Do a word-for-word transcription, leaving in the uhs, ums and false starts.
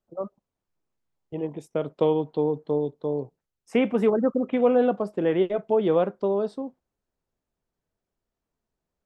¿no? Tiene que estar todo, todo, todo, todo. Sí, pues igual yo creo que igual en la pastelería puedo llevar todo eso.